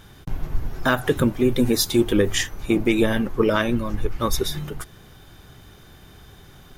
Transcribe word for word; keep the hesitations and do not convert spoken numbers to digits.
After completing his tutelage, he began relying on hypnosis to